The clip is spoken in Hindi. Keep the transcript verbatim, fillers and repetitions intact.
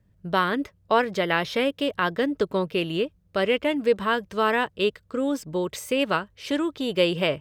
बांध और जलाशय के आगंतुकों के लिए पर्यटन विभाग द्वारा एक क्रूज़ बोट सेवा शुरू की गई है।